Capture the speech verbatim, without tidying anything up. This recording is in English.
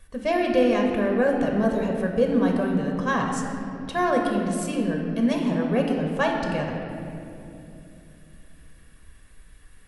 The very day after I wrote that Mother had forbidden my going to the class, Charlie came to see her, and they had a regular fight together.